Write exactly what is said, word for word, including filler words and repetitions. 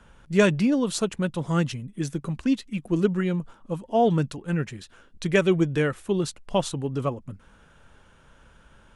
The ideal of such mental hygiene is the complete equilibrium of all mental energies, together with their fullest possible development.